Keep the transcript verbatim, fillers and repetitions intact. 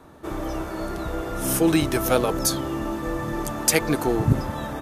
fully developed technical